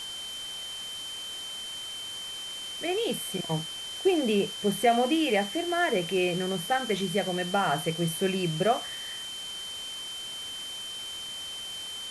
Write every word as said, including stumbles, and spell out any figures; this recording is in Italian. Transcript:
Benissimo. Quindi possiamo dire, affermare che nonostante ci sia come base questo libro,